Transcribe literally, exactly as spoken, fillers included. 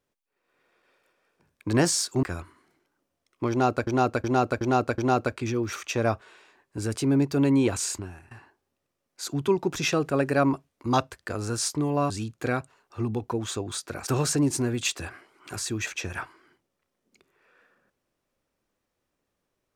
Dnes umka. Možná tak, možná tak, možná tak, možná tak, možná taky, že už včera. Zatím mi to není jasné. Z útulku přišel telegram: matka zesnula, zítra hlubokou soustrast. Z toho se nic nevyčte. Asi už včera.